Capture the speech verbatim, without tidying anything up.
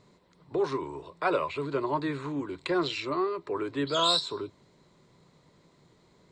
Bonjour. Alors, je vous donne rendez-vous le quinze juin pour le débat sur le